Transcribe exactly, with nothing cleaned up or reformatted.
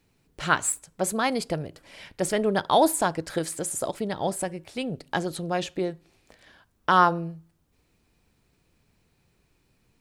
passt. Was meine ich damit? Dass wenn du eine Aussage triffst, dass es auch wie eine Aussage klingt. Also zum Beispiel, ähm,